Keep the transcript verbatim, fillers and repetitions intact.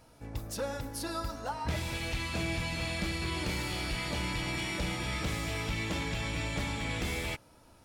Turn to light.